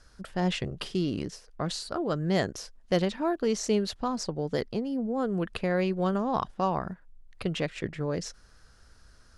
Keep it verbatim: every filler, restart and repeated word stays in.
Old-fashioned keys are so immense that it hardly seems possible that any one would carry one off, or, conjectured Joyce.